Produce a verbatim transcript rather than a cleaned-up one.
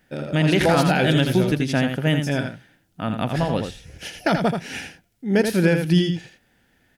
Uh, mijn lichaam en mijn voeten die zijn gewend ja. aan, aan van alles. Ja, maar Medvedev die...